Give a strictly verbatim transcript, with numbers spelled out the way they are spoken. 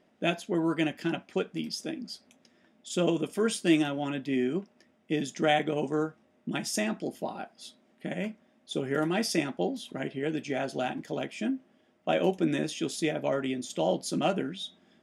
That's where we're going to kind of put these things. So the first thing I want to do is drag over my sample files. Okay, so here are my samples right here, the Jazz Latin collection. If I open this, you'll see I've already installed some others.